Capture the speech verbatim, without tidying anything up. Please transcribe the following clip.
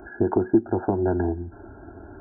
conosce così profondamente.